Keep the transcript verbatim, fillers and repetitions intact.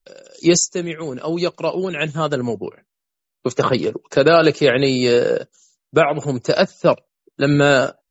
يستمعون أو يقرؤون عن هذا الموضوع. تخيلوا كذلك يعني بعضهم تأثر لما